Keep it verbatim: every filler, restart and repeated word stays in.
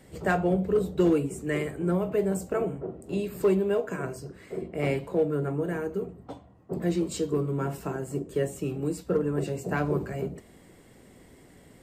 tá bom pros dois, né? Não apenas pra um. E foi no meu caso. É, com o meu namorado, a gente chegou numa fase que, assim, muitos problemas já estavam acarretados.